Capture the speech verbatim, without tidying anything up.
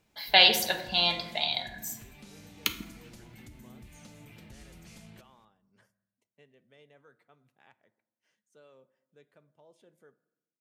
Face of hand fans. And it may never come back. So the compulsion for